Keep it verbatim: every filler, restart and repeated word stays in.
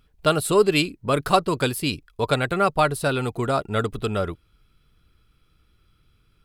తన సోదరి బర్ఖాతో కలిసి ఒక నటనా పాఠశాలను కూడా నడుపుతున్నారు.